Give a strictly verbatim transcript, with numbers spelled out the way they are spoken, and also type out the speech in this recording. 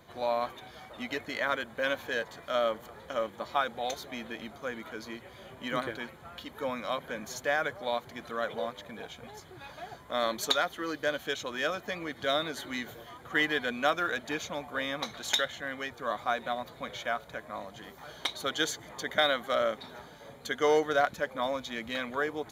cloth. You get the added benefit of, of the high ball speed that you play because you, you don't okay. have to keep going up in static loft to get the right launch conditions. Um, so that's really beneficial. The other thing we've done is we've created another additional gram of discretionary weight through our high balance point shaft technology. So just to kind of uh, to go over that technology again, we're able to